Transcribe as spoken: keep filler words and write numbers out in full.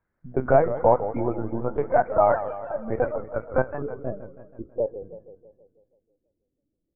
The guy thought he was a lunatic at large and made a present sense to settle.